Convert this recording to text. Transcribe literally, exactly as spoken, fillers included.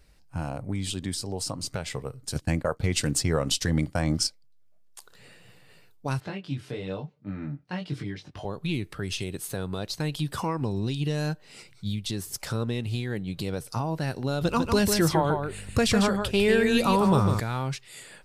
uh, we usually do a little something special to, to thank our patrons here on Streaming Things. Well, thank you, Phil. Mm. Thank you for your support. We appreciate it so much. Thank you, Carmelita. You just come in here and you give us all that love. And oh, bless, bless your, your heart. heart. Bless, bless your heart, Carrie. Oh, oh, my gosh.